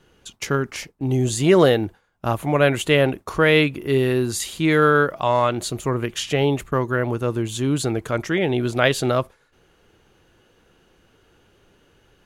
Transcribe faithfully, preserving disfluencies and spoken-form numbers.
Church New Zealand. Uh, from what I understand, Craig is here on some sort of exchange program with other zoos in the country, and he was nice enough